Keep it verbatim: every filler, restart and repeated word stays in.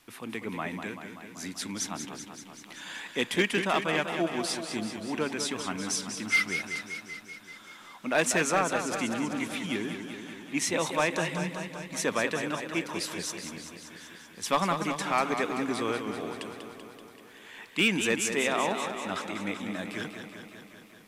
von der Gemeinde, sie zu misshandeln. Er tötete aber Jakobus, den Bruder des Johannes, mit dem Schwert. Und als er sah, dass es den Juden gefiel, ließ er auch weiterhin, ließ er weiterhin auch Petrus festnehmen. Es waren aber die Tage der ungesäuerten Brote. Den setzte er auch, nachdem er ihn ergriff,